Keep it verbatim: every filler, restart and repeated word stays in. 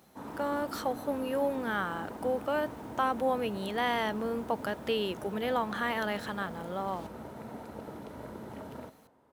ก็เขาคงยุ่งอะกูก็ตาบวมอย่างนี้แหละมึงปกติกูไม่ได้ร้องไห้อะไรขนาดนั้นหรอก